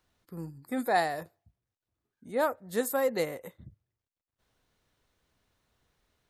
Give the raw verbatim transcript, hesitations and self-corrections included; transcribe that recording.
Boom. Give him five. Yep, just like that.